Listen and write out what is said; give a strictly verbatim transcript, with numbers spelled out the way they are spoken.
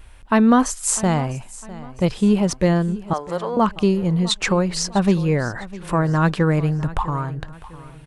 I must say that he has been a little lucky in his choice of a year for inaugurating the pond.